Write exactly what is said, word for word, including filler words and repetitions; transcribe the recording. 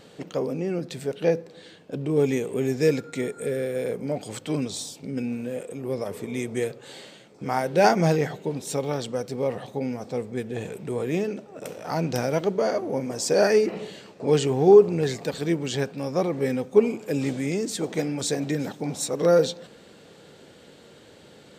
القوانين والاتفاقات الدولية. ولذلك موقف تونس من الوضع في ليبيا مع دعمها لحكومة السراج باعتبار حكومة معترف بها دوليا عندها رغبة ومساعي وجهود من أجل تقريب وجهات نظر بين كل الليبيين سواء كانوا مساندين لحكومة السراج